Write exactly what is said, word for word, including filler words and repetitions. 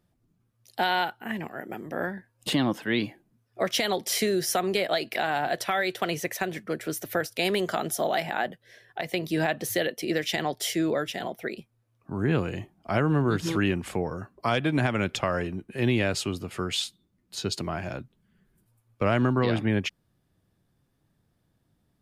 Uh, I don't remember. Channel three. Or Channel two, some game, like uh, Atari twenty-six hundred, which was the first gaming console I had. I think you had to set it to either Channel two or Channel three. Really? I remember mm-hmm. three and four. I didn't have an Atari. N E S was the first system I had. But I remember always yeah. being a...